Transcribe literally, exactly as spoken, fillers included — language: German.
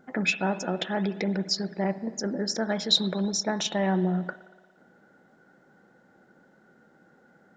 Im Schwarzautal liegt im Bezirk Leibnitz im österreichischen Bundesland Steiermark.